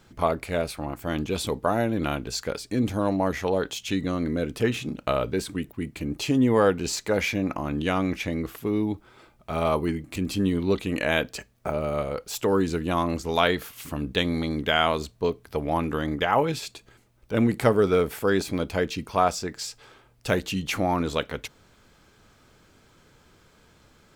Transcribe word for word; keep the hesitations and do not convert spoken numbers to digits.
podcast where my friend Jess O'Brien and I discuss internal martial arts, Qigong, and meditation. Uh, this week we continue our discussion on Yang Cheng Fu. Uh, we continue looking at uh, stories of Yang's life from Deng Ming Dao's book, The Wandering Taoist. Then we cover the phrase from the Tai Chi classics, Tai Chi Chuan is like a